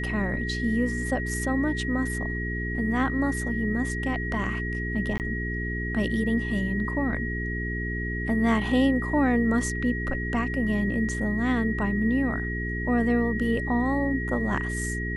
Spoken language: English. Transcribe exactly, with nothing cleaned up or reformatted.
carriage, he uses up so much muscle, and that muscle he must get back again by eating hay and corn. And that hay and corn must be put back again into the land by manure, or there will be all the less